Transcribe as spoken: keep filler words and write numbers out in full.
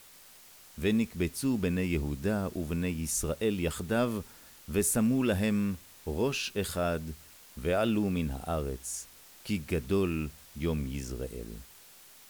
ונקבצו בני יהודה ובני ישראל יחדיו, ושמו להם ראש אחד, ועלו מן הארץ, כי גדול יום יזרעאל.